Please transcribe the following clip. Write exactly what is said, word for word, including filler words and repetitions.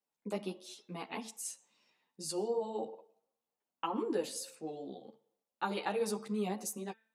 dat ik mij echt zo anders voel. Allee, ergens ook niet. Hè. Het is niet dat